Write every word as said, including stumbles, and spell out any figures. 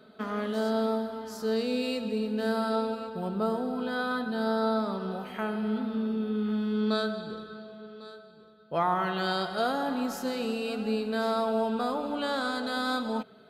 على سيدنا ومولانا محمد وعلى آل سيدنا ومولانا محمد